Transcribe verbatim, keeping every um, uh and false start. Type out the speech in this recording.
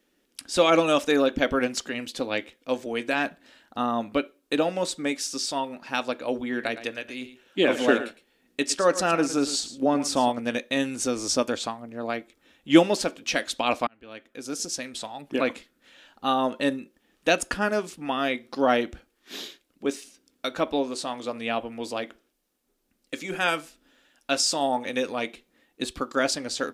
So I don't know if they like peppered in screams to like avoid that, um, but it almost makes the song have like a weird identity. Yeah, of, sure. Like, it starts out as this one song and then it ends as this other song, and you're like, you almost have to check Spotify and be like, is this the same song? Yeah. Like, um, and that's kind of my gripe with a couple of the songs on the album was like, if you have a song and it like is progressing a certain